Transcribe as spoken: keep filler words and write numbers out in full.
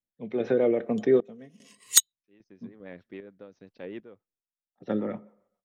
Un placer hablar contigo también. Sí, sí, sí, me despido entonces, chaito. Hasta luego.